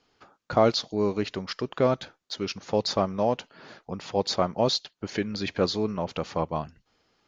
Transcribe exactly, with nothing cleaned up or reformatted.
Karlsruhe Richtung Stuttgart, zwischen Pforzheim Nord und Pforzheim Ost befinden sich Personen auf der Fahrbahn.